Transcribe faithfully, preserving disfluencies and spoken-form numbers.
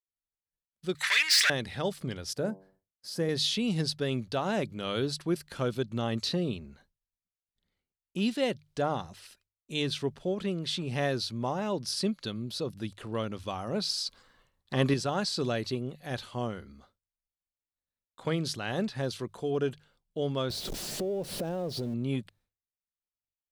The Queensland Health Minister says she has been diagnosed with COVID nineteen. Yvette D'Arth is reporting she has mild symptoms of the coronavirus and is isolating at home. Queensland has recorded almost four thousand new